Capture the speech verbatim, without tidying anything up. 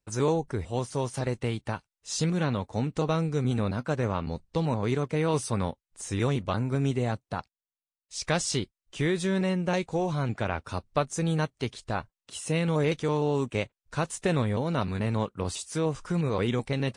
数多く放送されていた、志村のコント番組の中では最もお色気要素の強い番組であった。しかし、きゅうじゅうねんだいこう半から活発になってきた、規制の影響を受け、かつてのような胸の露出を含むお色気ネタ